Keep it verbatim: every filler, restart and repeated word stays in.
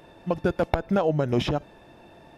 magtatapat na umano siya.